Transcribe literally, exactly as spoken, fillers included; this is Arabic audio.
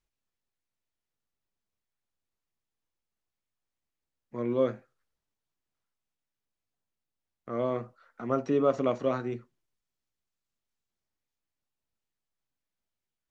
والله. اه، عملت ايه بقى في الافراح دي؟